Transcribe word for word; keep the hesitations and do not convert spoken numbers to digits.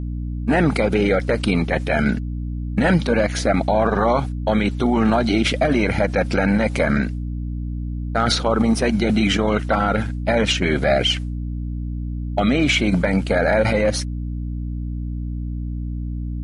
Nem kevés a tekintetem. Nem törekszem arra, ami túl nagy és elérhetetlen nekem. százharmincegyedik Zsoltár, első vers. A mélységben kell elhelyezni